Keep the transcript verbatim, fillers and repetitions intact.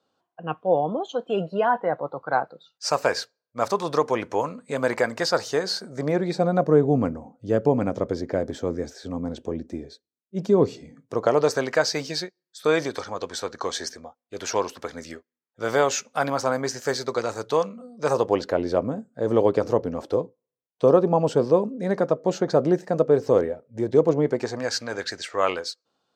Να πω όμως ότι εγγυάται από το κράτος. Σαφές. Με αυτόν τον τρόπο, λοιπόν, οι αμερικανικές αρχές δημιούργησαν ένα προηγούμενο για επόμενα τραπεζικά επεισόδια στις Ηνωμένες Πολιτείες. Ή και όχι, προκαλώντας τελικά σύγχυση στο ίδιο το χρηματοπιστωτικό σύστημα για τους όρους του παιχνιδιού. Βεβαίως, αν ήμασταν εμείς στη θέση των καταθετών, δεν θα το πολύ σκαλίζαμε, εύλογο και ανθρώπινο αυτό. Το ερώτημα όμως εδώ είναι κατά πόσο εξαντλήθηκαν τα περιθώρια, διότι όπως μου είπε και σε μια συνέντευξη της προάλλες